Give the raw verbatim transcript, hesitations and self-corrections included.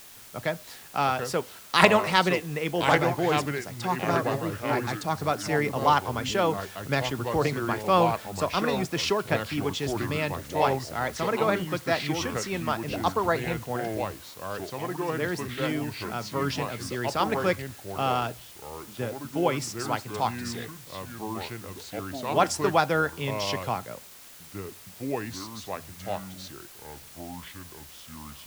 Okay? Uh, okay. So I don't uh, have so it enabled by my voice because I talk about it. I, I talk about Siri a lot on my show. I'm actually recording with my phone. So I'm going to use the shortcut key, which is Command twice. All right, so I'm going to go ahead and click that. You should see in, my, in the upper right-hand corner, there's the new uh, version of Siri. So I'm going to click uh, the voice so I can talk to Siri. What's the weather in Chicago? The voice so I can talk to Siri.